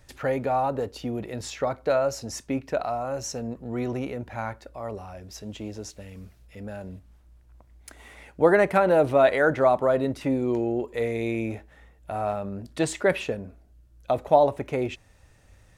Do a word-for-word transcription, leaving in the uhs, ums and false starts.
Pray, God, that you would instruct us and speak to us and really impact our lives. In Jesus' name, amen. We're going to kind of uh, airdrop right into a um, description of qualification.